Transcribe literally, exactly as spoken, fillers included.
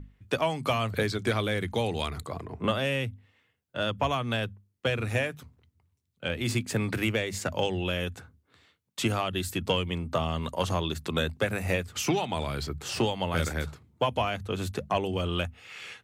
onkaan. Ei se nyt ihan leirikoulu ainakaan ole. No ei. Palanneet perheet, Isiksen riveissä olleet, jihadistitoimintaan osallistuneet perheet. Suomalaiset, Suomalaiset perheet. Vapaaehtoisesti alueelle